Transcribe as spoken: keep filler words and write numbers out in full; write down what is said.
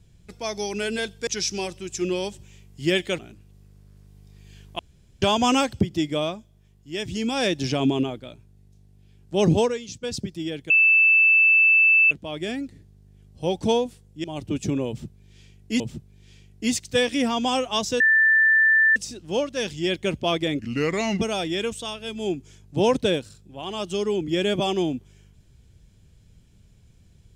Պագողներն էլ ճշմարտությունով երկրն։ Ժամանակ պիտի գա եւ հիմա է այդ ժամանակը, որ հորը ինչպես պիտի երկրպագենք, հոգով եւ մարդությունով։ Իսկ տեղի համար ասեց որտեղ երկրպագենք, Լեռան վրա, Երուսաղեմում, որտեղ Վանաձորում, Երևանում